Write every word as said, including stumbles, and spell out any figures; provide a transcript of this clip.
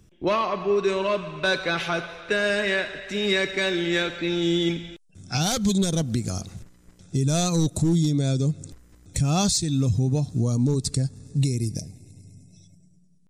وَاعْبُدْ رَبَّكَ حَتَّى يَأْتِيَكَ الْيَقِينُ عابدنا ربك إلى أكوي ماذا كاس اللهبة وموتك جيردا